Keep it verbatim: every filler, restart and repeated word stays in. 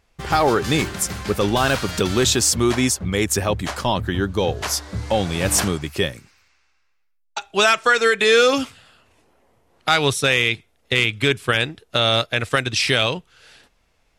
power it needs with a lineup of delicious smoothies made to help you conquer your goals. Only at Smoothie King. Without further ado, I will say a good friend uh, and a friend of the show,